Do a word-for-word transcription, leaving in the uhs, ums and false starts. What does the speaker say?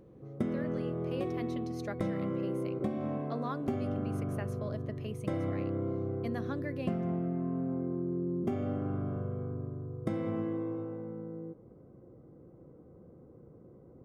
Thirdly, pay attention to structure and pacing. A long movie can be successful if the pacing is right. In The Hunger Games,